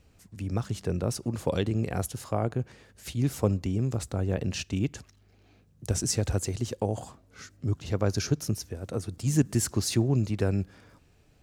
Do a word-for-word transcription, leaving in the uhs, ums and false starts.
wie mache ich denn das? Und vor allen Dingen, erste Frage, viel von dem, was da ja entsteht, das ist ja tatsächlich auch möglicherweise schützenswert. Also diese Diskussion, die dann